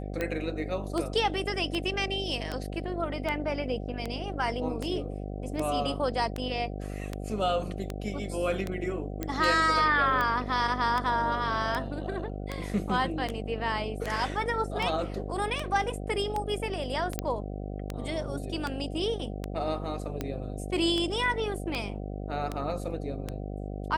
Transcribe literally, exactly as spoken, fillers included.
तूने ट्रेलर देखा उसका? उसकी अभी तो देखी थी मैंने, उसकी तो थोड़ी टाइम पहले देखी मैंने वाली मूवी जिसमें सीडी खो जाती है। सुबह पिक्की की वो वाली वीडियो। हाँ हाँ हाँ हाँ बहुत फनी थी भाई साहब। मतलब उसमें उन्होंने वाली स्त्री मूवी से ले लिया उसको, जो उसकी मम्मी थी। हाँ हाँ समझ गया मैं। स्त्री नहीं आ गई उसमें। हाँ हाँ समझ गया मैं।